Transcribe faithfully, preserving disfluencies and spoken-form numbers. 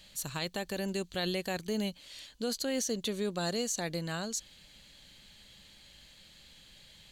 ਸਹਾਇਤਾ ਕਰਨ ਦੇ ਉਪਰਾਲੇ ਕਰਦੇ ਨੇ। ਦੋਸਤੋ, ਇਸ ਇੰਟਰਵਿਊ ਬਾਰੇ ਸਾਡੇ ਨਾਲ